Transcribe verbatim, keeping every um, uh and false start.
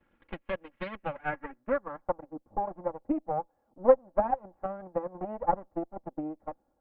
could set an example as a giver, somebody who pours into other people, wouldn't that in turn then lead other people to be